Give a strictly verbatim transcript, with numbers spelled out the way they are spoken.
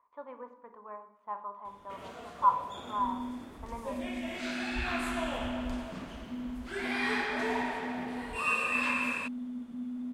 Tilby whispered the words several times over to the top of the smile, and then whispered,